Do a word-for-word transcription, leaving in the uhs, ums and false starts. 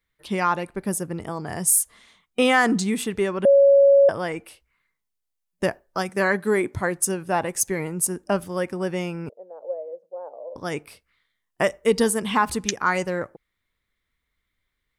chaotic because of an illness, and you should be able to like there like there are great parts of that experience of like living in that way as well. Like it doesn't have to be either.